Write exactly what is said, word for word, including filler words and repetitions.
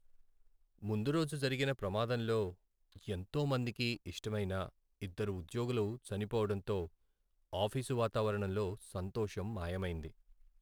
ముందు రోజు జరిగిన ప్రమాదంలో ఎంతోమందికి ఇష్టమైన ఇద్దరు ఉద్యోగులు చనిపోవడంతో ఆఫీసు వాతావరణంలో సంతోషం మాయమైంది.